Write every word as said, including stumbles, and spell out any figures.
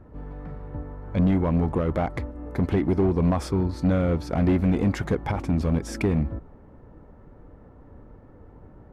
A new one will grow back, complete with all the muscles, nerves, and even the intricate patterns on its skin.